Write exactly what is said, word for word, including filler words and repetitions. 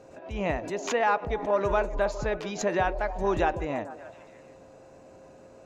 हैं, जिससे आपके फॉलोवर्स दस से बीस हजार तक हो जाते हैं।